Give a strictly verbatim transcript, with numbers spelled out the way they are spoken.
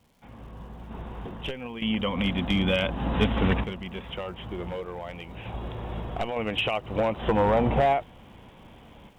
Generally, you don't need to do that just because it's going to be discharged through the motor windings. I've only been shocked once from a run cap,